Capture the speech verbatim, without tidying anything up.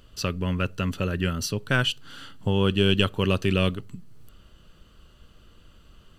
szakban vettem fel egy olyan szokást, hogy gyakorlatilag